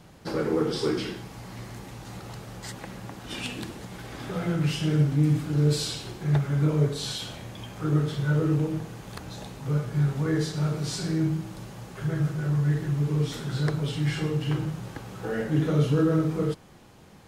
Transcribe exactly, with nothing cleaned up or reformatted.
by the legislature. I understand the need for this, and I know it's pretty much inevitable, but in a way it's not the same commitment that we're making with those examples you showed, Jim. Correct. Because we're going to put